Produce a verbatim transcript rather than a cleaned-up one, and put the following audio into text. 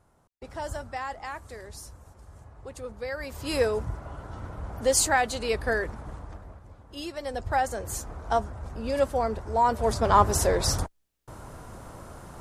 Because of bad actors, which were very few, this tragedy occurred, even in the presence of uniformed law enforcement officers.